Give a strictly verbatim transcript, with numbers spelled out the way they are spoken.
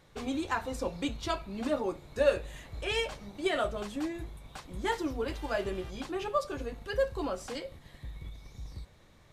Emily a fait son Big Chop numéro deux. Et bien entendu, il y a toujours les trouvailles de midi, mais je pense que je vais peut-être commencer